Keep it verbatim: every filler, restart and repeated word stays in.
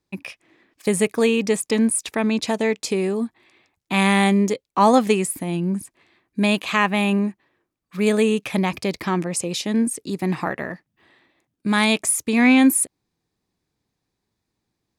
like, physically distanced from each other too. And all of these things make having really connected conversations even harder. My experience